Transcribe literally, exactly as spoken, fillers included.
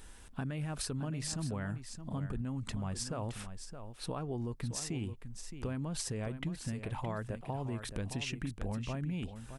I may have some money somewhere, unbeknown to myself, so I will look and see, though I must say I do think it hard that all the expenses should be borne by me.